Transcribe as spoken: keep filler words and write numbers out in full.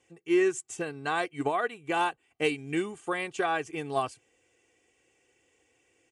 is tonight. You've already got a new franchise in Las Vegas.